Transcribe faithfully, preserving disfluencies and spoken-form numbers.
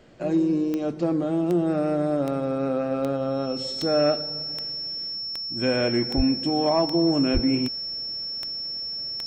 أن يتماسا ذلكم توعظون به